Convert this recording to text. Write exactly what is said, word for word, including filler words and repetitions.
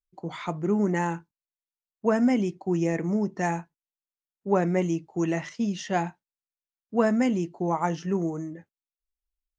حبرون وملك يرموت وملك لخيش وملك عجلون.